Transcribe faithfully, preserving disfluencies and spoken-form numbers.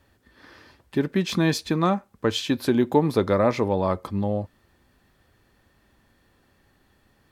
Кирпичная стена почти целиком загораживала окно.